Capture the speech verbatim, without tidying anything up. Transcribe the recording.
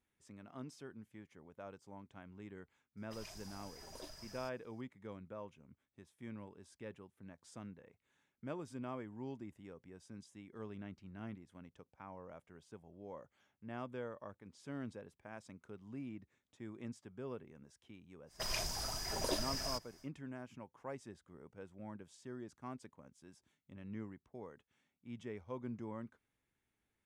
facing an uncertain future without its longtime leader, Meles Zenawi. He died a week ago in Belgium. His funeral is scheduled for next Sunday. Meles Zenawi ruled Ethiopia since the early nineteen nineties when he took power after a civil war. Now there are concerns that his passing could lead to instability in this key U S ally. The nonprofit International Crisis Group has warned of serious consequences in a new report. E J Hogendoorn